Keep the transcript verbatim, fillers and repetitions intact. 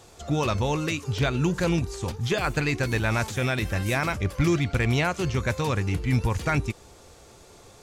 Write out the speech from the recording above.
Scuola volley Gianluca Nuzzo, già atleta della nazionale italiana e pluripremiato giocatore dei più importanti